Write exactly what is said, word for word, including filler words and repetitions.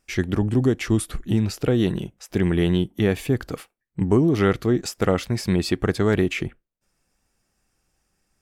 друг друга чувств и настроений, стремлений и аффектов, был жертвой страшной смеси противоречий.